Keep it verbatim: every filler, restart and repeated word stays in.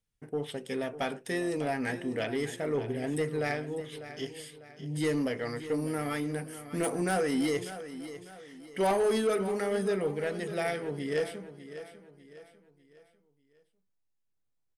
cosa que la parte de la naturaleza, los grandes lagos, es bien bacano, son una vaina, una, una belleza. ¿Tú has oído alguna vez de los grandes lagos y eso?